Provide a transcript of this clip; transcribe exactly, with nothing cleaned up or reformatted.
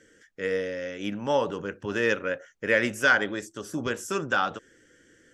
eh, il modo per poter realizzare questo super soldato